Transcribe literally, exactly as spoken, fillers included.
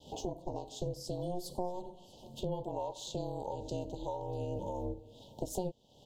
to a collection, Senior Squad. If you remember last year, I did the Halloween, um, the same